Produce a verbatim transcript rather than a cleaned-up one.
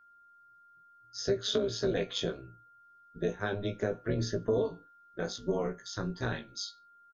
Sexual selection, the handicap principle does work sometimes.